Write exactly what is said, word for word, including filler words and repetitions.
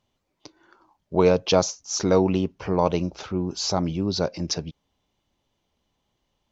We're just slowly plodding through some user interviews.